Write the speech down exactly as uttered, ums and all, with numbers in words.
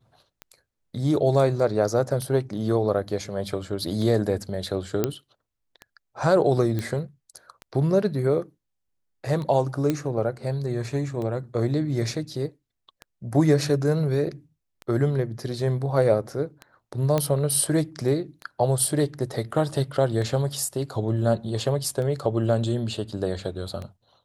İyi olaylar ya, zaten sürekli iyi olarak yaşamaya çalışıyoruz. İyi elde etmeye çalışıyoruz. Her olayı düşün. Bunları diyor hem algılayış olarak hem de yaşayış olarak öyle bir yaşa ki bu yaşadığın ve ölümle bitireceğin bu hayatı bundan sonra sürekli ama sürekli tekrar tekrar yaşamak isteği kabullen yaşamak istemeyi kabulleneceğin bir şekilde yaşa diyor sana.